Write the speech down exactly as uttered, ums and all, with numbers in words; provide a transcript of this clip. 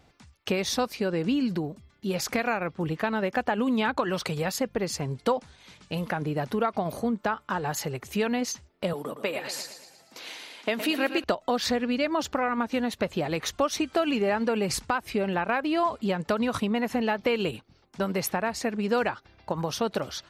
que es socio de Bildu y Esquerra Republicana de Cataluña, con los que ya se presentó en candidatura conjunta a las elecciones europeas. En fin, repito, os serviremos programación especial. Expósito liderando el espacio en la radio y Antonio Jiménez en la tele, donde estará servidora con vosotros,